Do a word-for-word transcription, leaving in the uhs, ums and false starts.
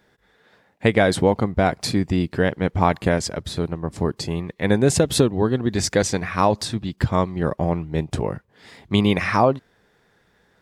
Hey guys, welcome back to the Grant Mitt Podcast, episode number fourteen. And in this episode, we're going to be discussing how to become your own mentor, meaning how